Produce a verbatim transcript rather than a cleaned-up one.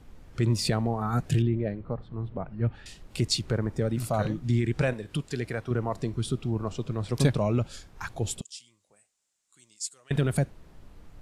pensiamo a Thrilling Anchor, se non sbaglio, che ci permetteva di, far, okay. di riprendere tutte le creature morte in questo turno sotto il nostro controllo sì. a costo cinque, quindi sicuramente un effetto